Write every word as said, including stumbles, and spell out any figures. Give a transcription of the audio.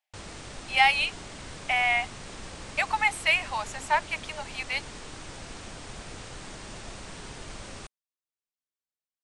E aí, é, eu comecei, Rô, você sabe que aqui no Rio, desde